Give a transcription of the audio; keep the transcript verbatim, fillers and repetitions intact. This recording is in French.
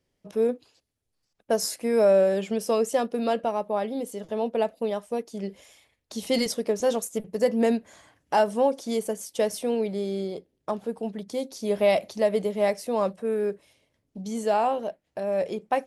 un peu parce que euh, je me sens aussi un peu mal par rapport à lui, mais c'est vraiment pas la première fois qu'il qu'il fait des trucs comme ça. Genre, c'était peut-être même avant qu'il ait sa situation où il est un peu compliqué, qu'il ré- qu'il avait des réactions un peu bizarres euh, et pas